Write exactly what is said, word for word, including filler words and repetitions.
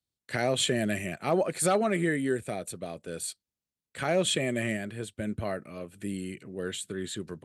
Kyle Shanahan. I because I want to hear your thoughts about this. Kyle Shanahan has been part of the worst three Super